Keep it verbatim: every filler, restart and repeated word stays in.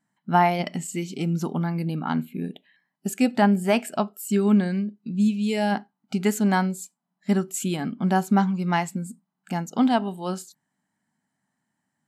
weil es sich eben so unangenehm anfühlt. Es gibt dann sechs Optionen, wie wir die Dissonanz reduzieren. Und das machen wir meistens ganz unterbewusst.